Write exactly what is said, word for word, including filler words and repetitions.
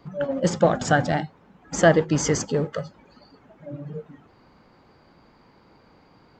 Spots आ जाए सारे pieces के ऊपर।